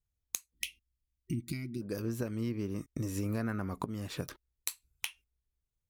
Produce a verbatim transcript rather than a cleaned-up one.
nkaaga gabizamu ibiri nizingana na makumi ashatu.